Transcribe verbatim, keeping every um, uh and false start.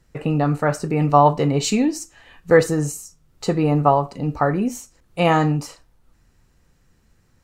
kingdom for us to be involved in issues versus to be involved in parties. And